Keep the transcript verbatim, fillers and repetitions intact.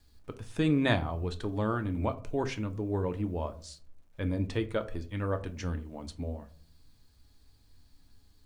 But the thing now was to learn in what portion of the world he was, and then take up his interrupted journey once more.